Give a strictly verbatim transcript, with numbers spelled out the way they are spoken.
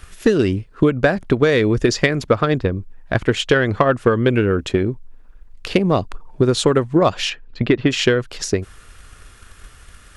Philly, who had backed away with his hands behind him after staring hard for a minute or two, came up with a sort of rush to get his share of kissing.